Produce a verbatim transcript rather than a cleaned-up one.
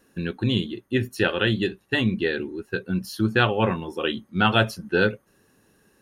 Nekkni i d tiɣri taneggarut n tsuta ɣur uneẓri, ma ad tedder.